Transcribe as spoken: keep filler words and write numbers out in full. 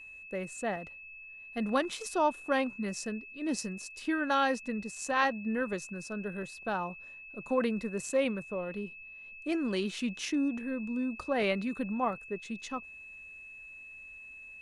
they said, and when she saw frankness and innocence tyrannized into sad nervousness under her spell, according to the same authority, inly she chewed her blue clay, and you could mark that she chuckled.